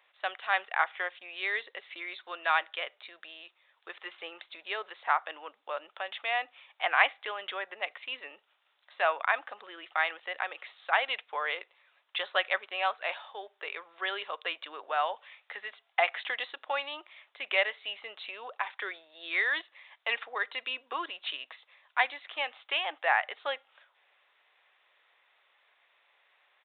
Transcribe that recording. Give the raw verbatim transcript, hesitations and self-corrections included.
Sometimes after a few years, a series will not get to be with the same studio. This happened with One Punch Man, and I still enjoyed the next season. So I'm completely fine with it. I'm excited for it. Just like everything else, I hope they, really hope they do it well, because it's extra disappointing to get a season two after years, and for it to be booty cheeks. I just can't stand that. It's like,